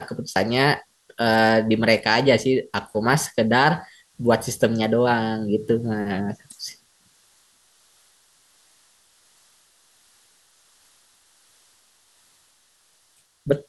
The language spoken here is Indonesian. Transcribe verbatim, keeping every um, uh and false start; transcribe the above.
keputusannya uh, di mereka aja sih. Aku mas sekedar buat sistemnya doang gitu mas. Bet